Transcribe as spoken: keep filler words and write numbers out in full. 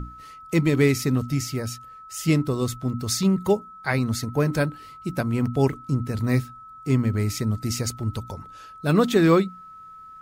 M B S Noticias ciento dos punto cinco, ahí nos encuentran, y también por internet m b s noticias punto com. La noche de hoy